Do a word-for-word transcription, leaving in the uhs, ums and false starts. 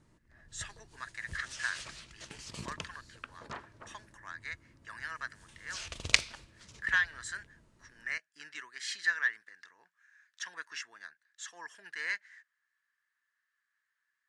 서구 음악계를 강타한 미국 얼터너티브와 펑크락에 영향을 받은 건데요. 크라잉넛은 국내 인디록의 시작을 알린 밴드로 천구백구십오 년 서울 홍대에